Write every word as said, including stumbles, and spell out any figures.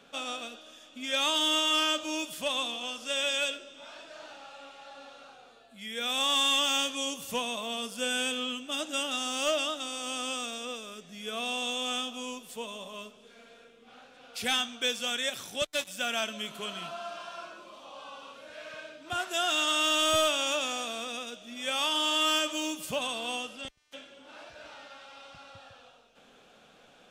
يا أبو فاضل يا أبو فاضل مدد يا أبو فاضل کم بذاری خودت ضرر میکنی مدد یا ابو فاضل